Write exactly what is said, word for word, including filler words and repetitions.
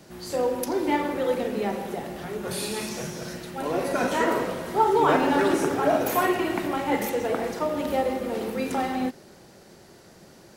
So we're never really going to be out of debt, right? For the next twenty well, that's not years. True. Well, no, I mean, I'm just I'm trying to get it through my head because I, I totally get it. You know, you refinance.